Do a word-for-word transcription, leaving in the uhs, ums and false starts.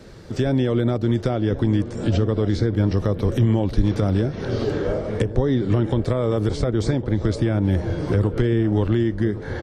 Tanti anni ho allenato in Italia, quindi i giocatori serbi hanno giocato in molti in Italia e poi l'ho incontrato ad avversario sempre in questi anni, europei, World League.